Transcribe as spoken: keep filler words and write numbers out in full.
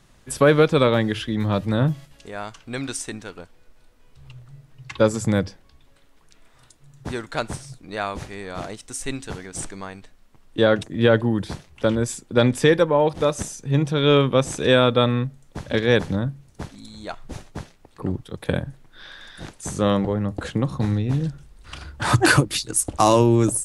zwei Wörter da reingeschrieben hat, ne? Ja, nimm das hintere. Das ist nett. Ja, du kannst... Ja, okay, ja, eigentlich das hintere ist gemeint. Ja, ja gut. Dann ist... Dann zählt aber auch das hintere, was er dann errät, ne? Ja. Gut, okay. So, dann brauche ich noch Knochenmehl. Oh Gott, wie das aus.